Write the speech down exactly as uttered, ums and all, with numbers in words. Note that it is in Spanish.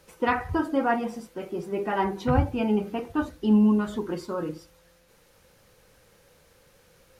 Extractos de varias especies de "Kalanchoe" tienen efectos inmunosupresores.